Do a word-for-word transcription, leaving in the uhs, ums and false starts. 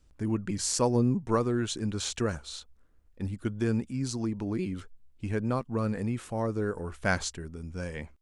They would be sullen brothers in distress, and he could then easily believe he had not run any farther or faster than they.